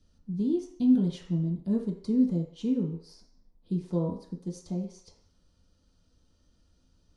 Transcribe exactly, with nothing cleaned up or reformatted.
"These Englishwomen overdo their jewels," he thought with distaste.